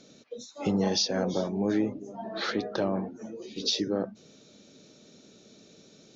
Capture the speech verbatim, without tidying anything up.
inyeshyamba muri freetown ikiba